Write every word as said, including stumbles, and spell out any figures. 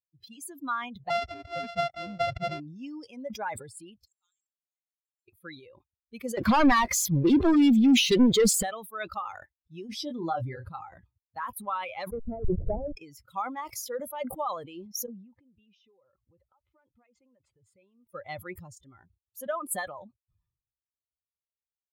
peace of mind back and putting you in the driver's seat for you. Because at CarMax, we believe you shouldn't just settle for a car. You should love your car. That's why every car we sell is CarMax certified quality, so you can be sure with upfront pricing that's the same for every customer. So don't settle.